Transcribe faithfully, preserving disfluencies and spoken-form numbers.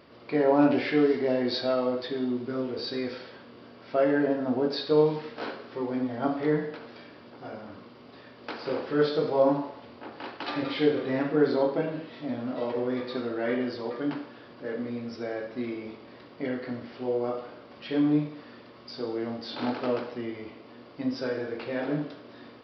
Okay, I wanted to show you guys how to build a safe fire in the wood stove for when you're up here. Uh, so first of all, make sure the damper is open and all the way to the right is open. That means that the air can flow up chimney so we don't smoke out the inside of the cabin.